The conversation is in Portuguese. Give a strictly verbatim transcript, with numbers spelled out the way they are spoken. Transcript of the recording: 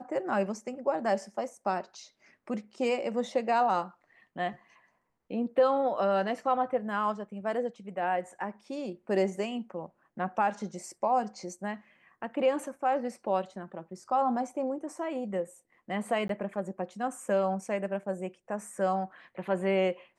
maternal e você tem que guardar, isso faz parte, porque eu vou chegar lá, né? Então, uh, na escola maternal já tem várias atividades. Aqui, por exemplo, na parte de esportes, né, a criança faz o esporte na própria escola, mas tem muitas saídas, né? Saída para fazer patinação, saída para fazer equitação, para fazer